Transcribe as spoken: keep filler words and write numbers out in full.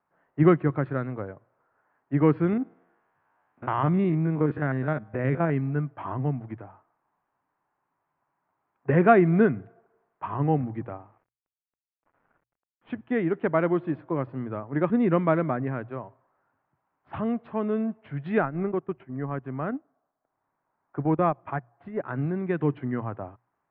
이걸 기억하시라는 거예요. 이것은 남이 입는 것이 아니라 내가 입는 방어 무기다. 내가 입는 방어 무기다. 쉽게 이렇게 말해볼 수 있을 것 같습니다. 우리가 흔히 이런 말을 많이 하죠. 상처는 주지 않는 것도 중요하지만 그보다 받지 않는 게 더 중요하다.